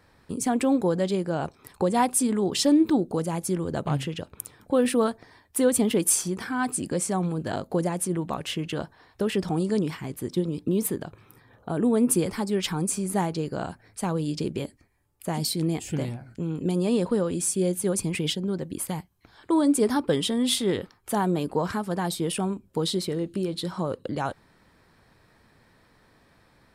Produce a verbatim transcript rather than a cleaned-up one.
像中国的这个国家纪录深度国家纪录的保持者、嗯、或者说自由潜水其他几个项目的国家纪录保持者都是同一个女孩子，就 女, 女子的呃，陆文杰她就是长期在这个夏威夷这边在训练，训练对，嗯，每年也会有一些自由潜水深度的比赛。陆文杰他本身是在美国哈佛大学双博士学位毕业之后了